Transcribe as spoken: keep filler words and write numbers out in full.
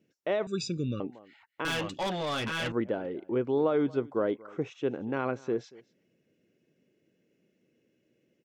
every single month, and online every day, with loads of great Christian analysis,